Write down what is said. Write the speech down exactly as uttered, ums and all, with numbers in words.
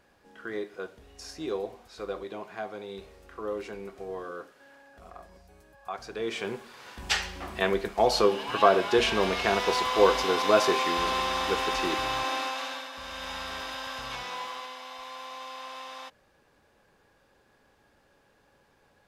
create a seal so that we don't have any corrosion or um, oxidation, and we can also provide additional mechanical support so there's less issues with the teeth.